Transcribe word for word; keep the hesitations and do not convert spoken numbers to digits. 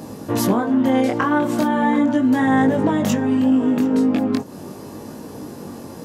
So one day I'll find the man of my dreams.